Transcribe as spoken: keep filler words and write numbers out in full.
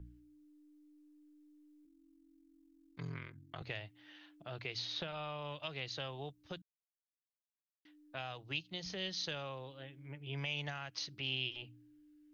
Mm, okay. Okay, so okay, so we'll put uh, weaknesses. So uh, you may not be